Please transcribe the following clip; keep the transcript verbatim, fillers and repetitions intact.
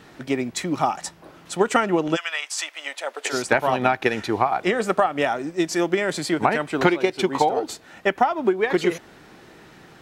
getting too hot. So we're trying to eliminate C P U temperature. It's definitely not getting too hot. Here's the problem. Yeah, it's, it'll be interesting to see what the Might, temperature looks like. Could it get too cold? It probably. We actually. Could you